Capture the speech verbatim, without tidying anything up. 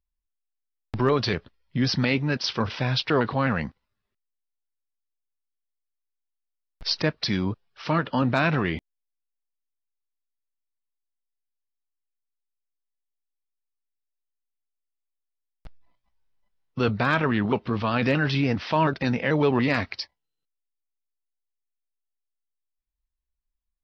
Bro tip: use magnets for faster acquiring. Step two. Fart on battery. The battery will provide energy and fart and the air will react.